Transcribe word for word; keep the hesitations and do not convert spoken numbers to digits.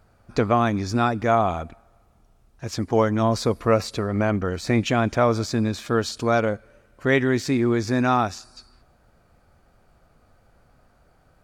divine is not God. That's important also for us to remember. Saint John tells us in his first letter, greater is he who is in us